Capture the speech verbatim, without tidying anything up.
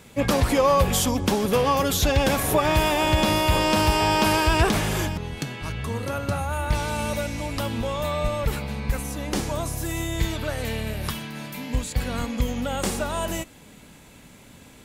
Cogió y su pudor se fue. Acorralada en un amor casi imposible, buscando una salida.